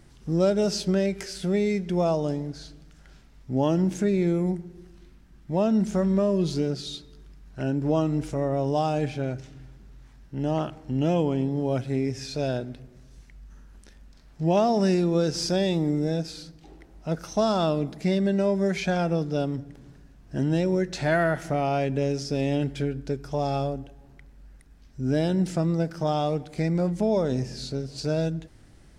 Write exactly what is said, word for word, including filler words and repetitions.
Let us make three dwellings, one for you, one for Moses, and one for Elijah, not knowing what he said. While he was saying this, a cloud came and overshadowed them, and they were terrified as they entered the cloud. Then from the cloud came a voice that said,